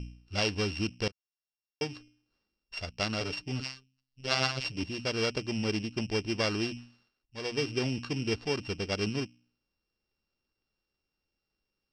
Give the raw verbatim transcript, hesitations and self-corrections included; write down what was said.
L-ai văzut pe Iov? Satan a răspuns, da, și de fiecare dată când mă ridic împotriva lui, mă lovesc de un câmp de forță pe care nu-l